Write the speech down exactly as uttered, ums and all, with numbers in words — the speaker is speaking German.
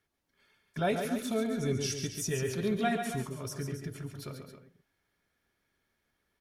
Gleitflugzeuge sind speziell für den Gleitflug ausgelegte Flugzeuge.